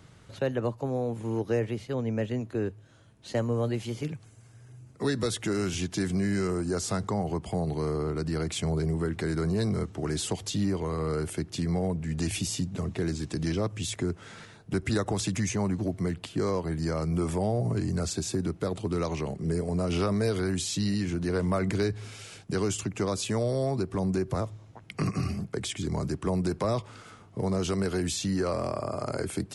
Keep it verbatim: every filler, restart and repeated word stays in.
D'abord, comment vous réagissez? On imagine que c'est un moment difficile. Oui, parce que j'étais venu euh, il y a cinq ans reprendre euh, la direction des Nouvelles-Calédoniennes pour les sortir euh, effectivement du déficit dans lequel elles étaient déjà, puisque depuis la constitution du groupe Melchior il y a neuf ans, il n'a cessé de perdre de l'argent. Mais on n'a jamais réussi, je dirais, malgré des restructurations, des plans de départ, excusez-moi, des plans de départ, on n'a jamais réussi à effectivement